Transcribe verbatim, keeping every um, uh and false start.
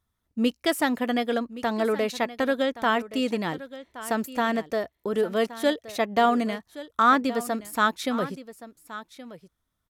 മിക്ക സംഘടനകളും തങ്ങളുടെ ഷട്ടറുകൾ താഴ്ത്തിയതിനാൽ സംസ്ഥാനത്ത് ഒരു വെർച്വൽ ഷട്ട്ഡൗണിന് ആ ദിവസം സാക്ഷ്യം വഹിച്ചു.